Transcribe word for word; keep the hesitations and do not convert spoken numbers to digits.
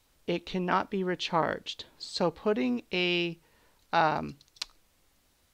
it cannot be recharged. So putting a um,